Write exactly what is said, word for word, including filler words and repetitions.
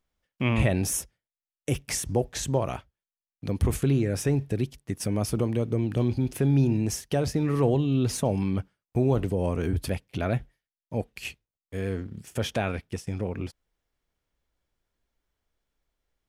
Mm. Hens Xbox bara. De profilerar sig inte riktigt som, alltså de, de, de förminskar sin roll som hårdvaruutvecklare och eh, förstärker sin roll